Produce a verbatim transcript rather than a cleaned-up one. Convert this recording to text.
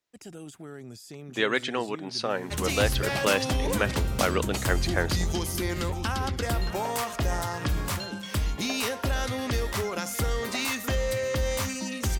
To those wearing the same the original wooden signs were later replaced in metal by Rutland County Council.